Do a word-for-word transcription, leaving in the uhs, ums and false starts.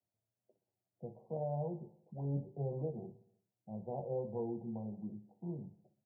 The crowd swayed a little as I elbowed my way through.